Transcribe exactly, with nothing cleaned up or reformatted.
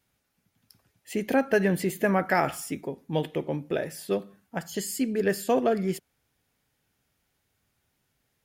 Si tratta di un sistema carsico, molto complesso, accessibile solo agli